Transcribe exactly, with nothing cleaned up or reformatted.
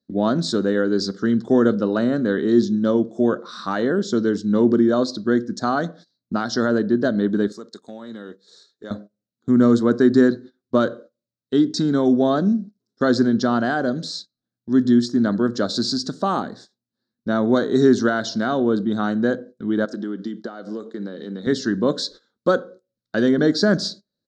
One, so they are the Supreme Court of the land. There is no court higher, so there's nobody else to break the tie. Not sure how they did that. Maybe they flipped a coin or, yeah, who knows what they did. But eighteen oh one, President John Adams reduced the number of justices to five. Now, what his rationale was behind that, we'd have to do a deep dive look in the in the history books, but I think it makes sense.